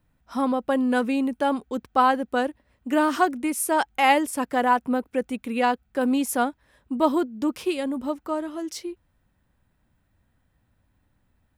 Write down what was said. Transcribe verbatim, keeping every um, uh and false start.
हम अपन नवीनतम उत्पाद पर ग्राहक दिससँ आयल सकारात्मक प्रतिक्रियाक कमीसँ बहुत दुखी अनुभव कऽ रहल छी।